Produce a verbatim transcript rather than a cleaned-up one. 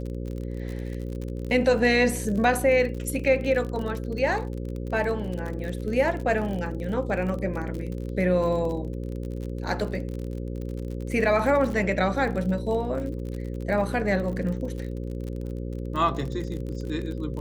Entonces va a ser, sí que quiero como estudiar para un año, estudiar para un año, ¿no? Para no quemarme, pero a tope. Si trabajar vamos a tener que trabajar, pues mejor trabajar de algo que nos guste. Ah, ok, sí, sí, pues es lo importante.